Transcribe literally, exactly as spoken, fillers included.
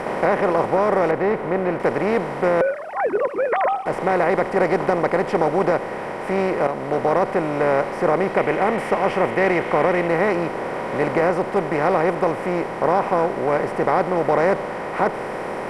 اخر الاخبار لديك من التدريب، اسماء لعيبه كتيره جدا ما كانتش موجوده في مباراه السيراميكا بالامس. اشرف داري القرار النهائي للجهاز الطبي، هل هيفضل في راحه واستبعاد من مباريات حتى